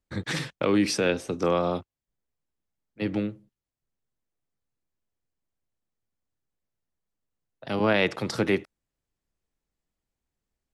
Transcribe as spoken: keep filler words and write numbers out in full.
Ah oui, ça, ça doit. Mais bon. Ah ouais, être contre les